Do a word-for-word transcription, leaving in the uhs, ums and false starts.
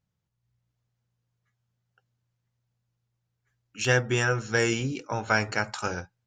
J'ai bien veillé en vingt-quatre heures.